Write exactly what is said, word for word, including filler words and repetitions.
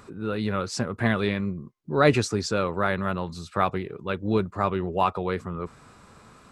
you know, apparently and righteously so, Ryan Reynolds is probably like would probably walk away from the